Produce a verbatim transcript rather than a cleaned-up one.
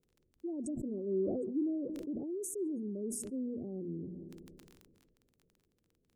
Yeah, definitely. Uh, you know, it honestly was mostly, um,